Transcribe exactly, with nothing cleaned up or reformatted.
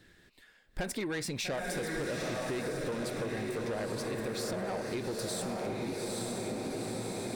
Penske Racing Sharks has put up a big bonus program for drivers if they're somehow able to sweep the week.